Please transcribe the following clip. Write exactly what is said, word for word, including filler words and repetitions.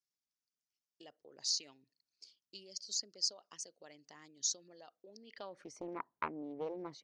la población. Y esto se empezó hace cuarenta años. Somos la única oficina a nivel nacional